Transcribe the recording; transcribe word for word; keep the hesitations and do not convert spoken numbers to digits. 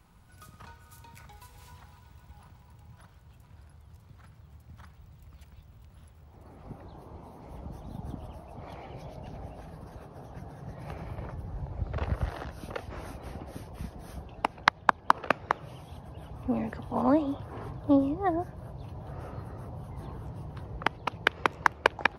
You're a good boy. Yeah.